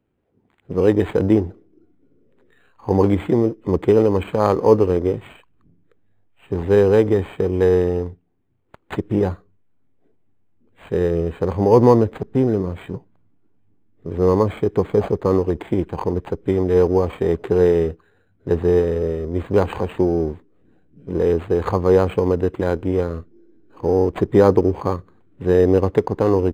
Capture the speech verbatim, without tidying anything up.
ורגש עדין. אנחנו מרגישים, מכירים למשל עוד רגש, שזה רגש של uh, ציפייה. ש, שאנחנו מאוד מאוד מצפים למשהו. וזה ממש תופס אותנו רגשית. אנחנו מצפים לאירוע שיקרה, לאיזה מפגש חשוב, לאיזה חוויה שעומדת להגיע, או ציפייה דרוכה. זה מרתק אותנו רגשית.